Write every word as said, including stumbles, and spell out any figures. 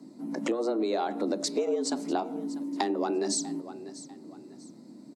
the closer we are to the experience of love and oneness.